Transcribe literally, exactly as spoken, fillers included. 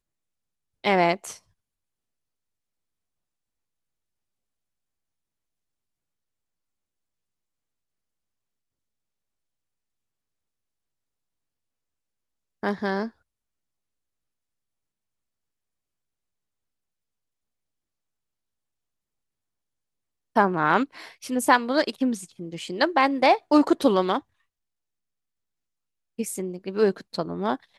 Evet. Aha. Tamam. Şimdi sen bunu ikimiz için düşündün. Ben de uyku tulumu. Kesinlikle bir uyku tulumu.